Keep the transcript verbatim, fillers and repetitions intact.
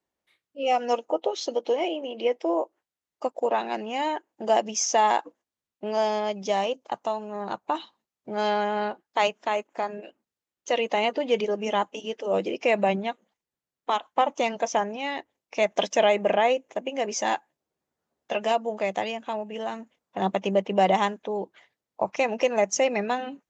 Iya, menurutku tuh sebetulnya ini, dia tuh kekurangannya nggak bisa ngejahit atau nge apa, ngekait-kaitkan ceritanya tuh jadi lebih rapi gitu loh. Jadi kayak banyak part-part yang kesannya kayak tercerai-berai, tapi nggak bisa tergabung kayak tadi yang kamu bilang, kenapa tiba-tiba ada hantu. Oke, mungkin let's say memang